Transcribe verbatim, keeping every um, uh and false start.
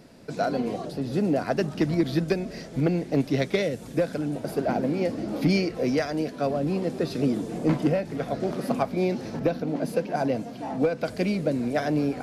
العالمية سجلنا عدد كبير جدا من انتهاكات داخل المؤسسة الإعلامية في يعني قوانين التشغيل، انتهاك لحقوق الصحفيين داخل مؤسسات الإعلام، وتقريبا يعني